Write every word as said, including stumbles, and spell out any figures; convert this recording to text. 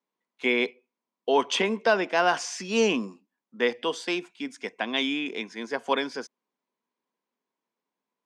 que ochenta de cada cien de estos safe kits que están allí en ciencias forenses